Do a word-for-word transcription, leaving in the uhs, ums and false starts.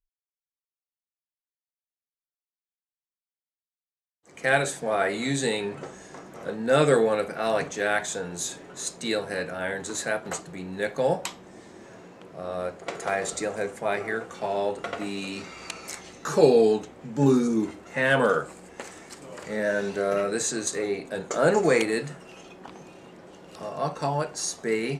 caddisfly using another one of Alec Jackson's steelhead irons. This happens to be nickel. Uh, tie a steelhead fly here called the Cold Blue Hammer. And uh, this is a an unweighted, uh, I'll call it spey